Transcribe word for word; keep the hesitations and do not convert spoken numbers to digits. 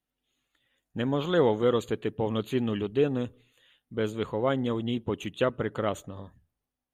Неможливо виростити повноцінну людину без виховання у ній почуття прекрасного.